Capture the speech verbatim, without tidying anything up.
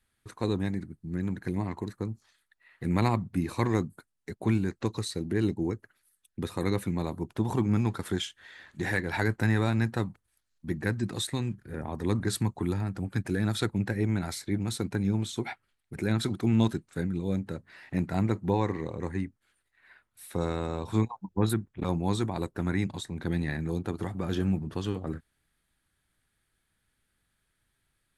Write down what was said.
القدم يعني، بما اننا بنتكلم على كرة القدم، الملعب بيخرج كل الطاقة السلبية اللي جواك، بتخرجها في الملعب وبتخرج منه كفريش. دي حاجة. الحاجة التانية بقى ان انت بتجدد اصلا آه، عضلات جسمك كلها. انت ممكن تلاقي نفسك وانت قايم من على السرير مثلا تاني يوم الصبح، بتلاقي نفسك بتقوم ناطط، فاهم اللي هو انت انت عندك باور رهيب. فخصوصا لو مواظب لو مواظب على التمارين اصلا كمان، يعني لو انت بتروح بقى جيم ومنتظم على